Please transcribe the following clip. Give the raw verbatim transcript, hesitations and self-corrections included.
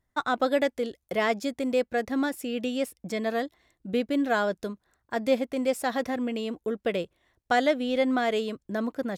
ആ അപകടത്തിൽ രാജ്യത്തിന്റെ പ്രഥമ സിഡിഎസ് ജനറൽ ബിപിൻ റാവത്തും അദ്ദേഹത്തിന്റെ സഹധർമ്മിണിയും ഉൾപ്പെടെ പല വീരന്മാരെയും നമുക്ക്